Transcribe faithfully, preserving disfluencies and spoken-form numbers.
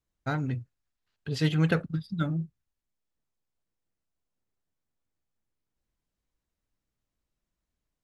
sabe? Precisa de muita coisa, não.